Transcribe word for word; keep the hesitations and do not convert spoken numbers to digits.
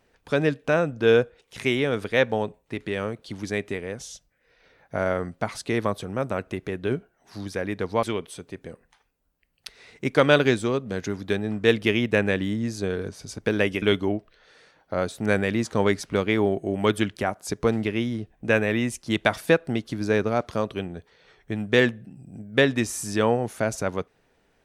Prenez le temps de créer un vrai bon T P un qui vous intéresse euh, parce qu'éventuellement, dans le T P deux, vous allez devoir résoudre ce T P un. Et comment le résoudre? Ben, je vais vous donner une belle grille d'analyse. Euh, ça s'appelle la grille Legault. Euh, c'est une analyse qu'on va explorer au, au module quatre. Ce n'est pas une grille d'analyse qui est parfaite, mais qui vous aidera à prendre une, une belle, belle décision face à votre